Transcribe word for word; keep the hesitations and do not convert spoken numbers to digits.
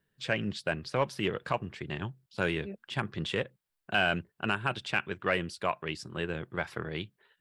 changed then? So obviously you're at Coventry now, so you're yeah. Championship. Um, and I had a chat with Graham Scott recently, the referee,